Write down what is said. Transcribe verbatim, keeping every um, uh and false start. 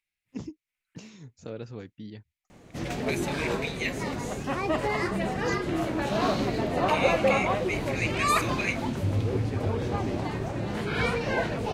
Sabrá su vaipilla. Pues sopaipillas. ¿Qué? ¿Qué? ¿Me rica sopa?